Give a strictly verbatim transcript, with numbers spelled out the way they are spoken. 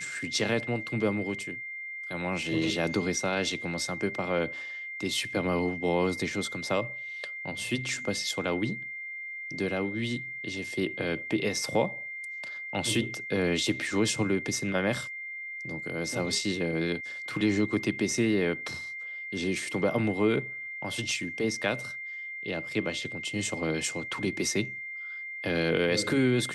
je suis directement tombé amoureux dessus. Vraiment, j'ai Ok. j'ai adoré ça. J'ai commencé un peu par euh, des Super Mario Bros, des choses comme ça. Ensuite, je suis passé sur la Wii. De la Wii, j'ai fait euh, P S trois. Mhm. Ensuite, euh, j'ai pu jouer sur le P C de ma mère. Donc euh, ça Ok. aussi, euh, tous les jeux côté P C, euh, pff, j'ai- je suis tombé amoureux. Ensuite, j'ai eu P S quatre. Et après, bah, j'ai continué sur, euh, sur tous les P C. Euh, est-ce Ok. que, est-ce que